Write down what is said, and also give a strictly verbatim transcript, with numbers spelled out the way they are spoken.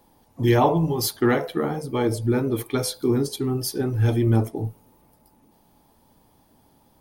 The album was characterized by its blend of classical instruments and heavy metal.